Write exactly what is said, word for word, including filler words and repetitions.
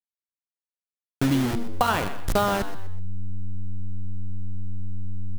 礼拜三。